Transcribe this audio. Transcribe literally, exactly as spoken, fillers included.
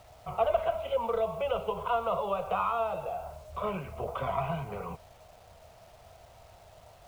انا ما خافش غير من ربنا سبحانه وتعالى. قلبك عامر